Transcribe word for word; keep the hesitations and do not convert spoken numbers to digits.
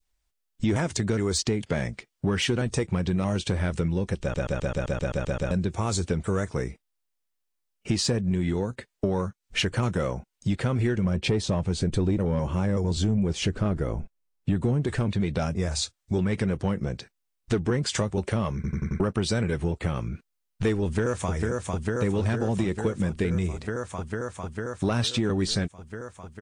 You have to go to a state bank. Where should I take my dinars to have them look at them and deposit them correctly? He said New York, or Chicago. You come here to my Chase office in Toledo, Ohio. We'll Zoom with Chicago. You're going to come to me. Yes, we'll make an appointment. The Brinks truck will come. Representative will come. They will verify, verify, verify. They will have all the equipment they need. Last year we sent